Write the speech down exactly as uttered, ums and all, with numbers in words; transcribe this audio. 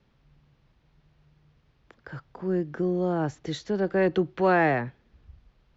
какой глаз ты что такая тупая